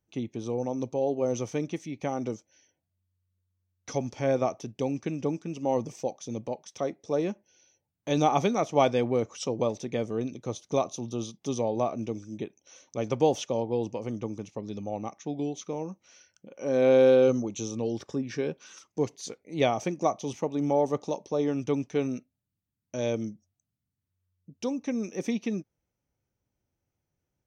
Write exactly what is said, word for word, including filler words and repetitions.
keep his own on the ball. Whereas I think if you kind of compare that to Duncan, Duncan's more of the fox in the box type player. And I think that's why they work so well together, isn't it? Because Glatzel does does all that, and Duncan get like they both score goals, but I think Duncan's probably the more natural goal scorer, um, which is an old cliche. But yeah, I think Glatzel's probably more of a Klopp player, and Duncan, um, Duncan, if he can,